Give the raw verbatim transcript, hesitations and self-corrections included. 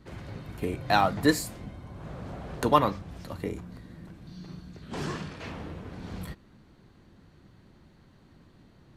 Okay, uh, this, the one on, okay.